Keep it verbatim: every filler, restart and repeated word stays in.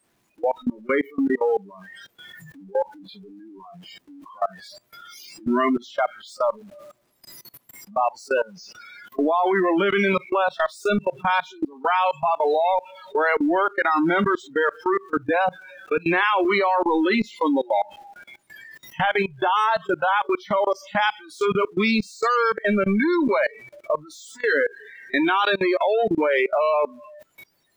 walking away from the old life and walking to the new life in Christ. In Romans chapter seven, the Bible says, "For while we were living in the flesh, our sinful passions aroused by the law were at work in our members to bear fruit for death. But now we are released from the law, having died to that which held us captive, so that we serve in the new way of the Spirit and not in the old way of